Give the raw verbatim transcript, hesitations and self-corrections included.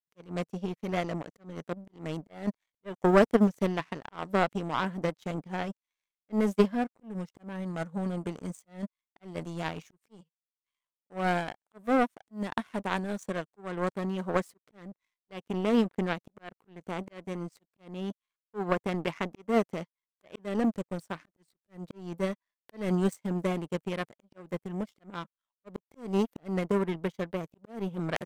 كلمته خلال مؤتمر طب الميدان للقوات المسلحة الأعضاء في معاهدة شنغهاي أن ازدهار كل مجتمع مرهون بالإنسان الذي يعيش فيه. وأضاف أن أحد عناصر القوى الوطنية هو السكان، لكن لا يمكن اعتبار كل تعداد سكاني قوة بحد ذاته، فإذا لم تكن صحة السكان جيدة فلن يسهم ذلك في رفع جودة المجتمع، وبالتالي فإن دور البشر باعتبارهم رأس